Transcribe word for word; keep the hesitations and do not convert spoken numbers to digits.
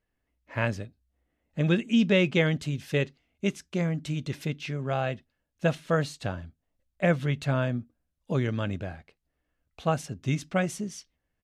has it. And with eBay Guaranteed Fit, it's guaranteed to fit your ride the first time, every time, or your money back. Plus, at these prices,